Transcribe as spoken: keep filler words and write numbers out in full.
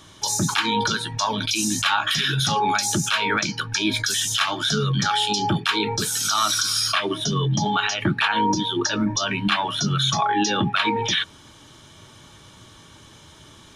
Queen 可是保你听你大手动 hate the player hate the bitch 可是超色秒心头 whip with the nas 可是爆色我们 hater 干预 so everybody knows her sorry little baby